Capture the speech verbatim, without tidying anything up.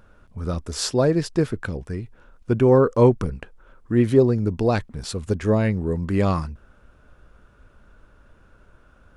Without the slightest difficulty, the door opened, revealing the blackness of the drawing-room beyond.